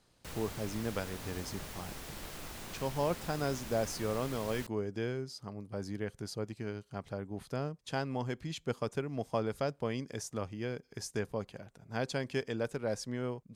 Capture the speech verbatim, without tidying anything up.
پرهزینه برای برزیل خواهد. چهار تن از دستیاران آقای گوئدز، همون وزیر اقتصادی که قبلتر گفتم، چند ماه پیش به خاطر مخالفت با این اصلاحیه استعفا کردن. هرچند که علت رسمی و